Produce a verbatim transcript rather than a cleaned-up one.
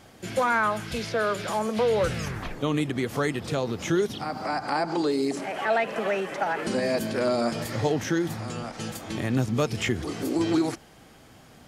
while he served on the board. Don't need to be afraid to tell the truth. I, I, I believe... I, I like the way he talks. That... Uh, the whole truth uh, and nothing but the truth. We, we were